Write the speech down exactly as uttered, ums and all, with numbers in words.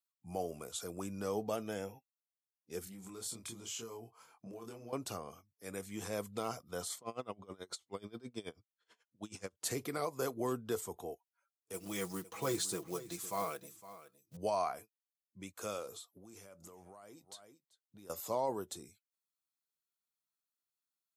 moments. And we know by now, if you've listened to the show more than one time, and if you have not, that's fine. I'm going to explain it again. We have taken out that word difficult and we have replaced it with defining. Why? Because we have the right, the authority